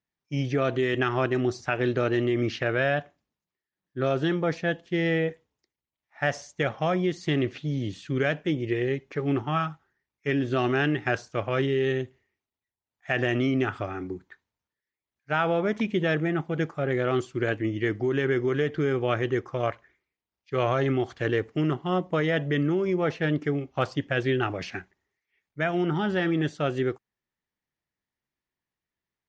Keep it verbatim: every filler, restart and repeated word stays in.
ایجاد نهاد مستقل داده نمی شود، لازم باشد که هسته های صنفی صورت بگیره که اونها الزاماً هسته های علنی نخواهند بود. روابطی که در بین خود کارگران صورت میگیره، گله به گله توی واحد کار جاهای مختلف، اونها باید به نوعی باشن که اون آسیب پذیر نباشن و اونها زمین سازی بکنن.